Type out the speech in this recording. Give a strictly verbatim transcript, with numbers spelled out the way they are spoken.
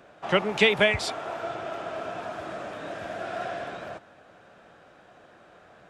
Couldn't keep it.